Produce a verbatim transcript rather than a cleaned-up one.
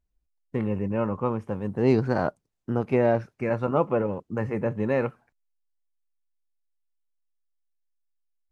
Sin el dinero no comes, también te digo. O sea, no quieras, quieras o no, pero necesitas dinero.